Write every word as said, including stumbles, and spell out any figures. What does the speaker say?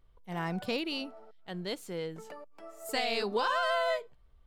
And I'm Katie. And this is Say What?